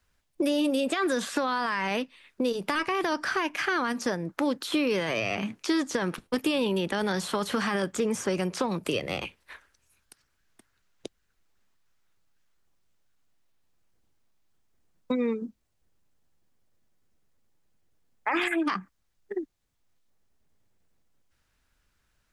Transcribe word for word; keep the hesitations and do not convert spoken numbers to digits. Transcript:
你你这样子说来，你大概都快看完整部剧了耶，就是整部电影你都能说出它的精髓跟重点诶。嗯，